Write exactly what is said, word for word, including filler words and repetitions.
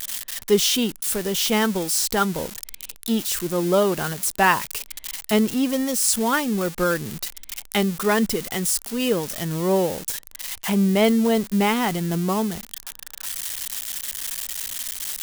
The sheep for the shambles stumbled, each with a load on its back, and even the swine were burdened, and grunted and squealed and rolled, and men went mad in the moment.